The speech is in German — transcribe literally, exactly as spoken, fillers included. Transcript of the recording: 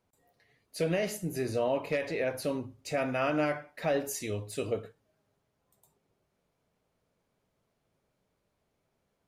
Zur nächsten Saison kehrte er zum Ternana Calcio zurück.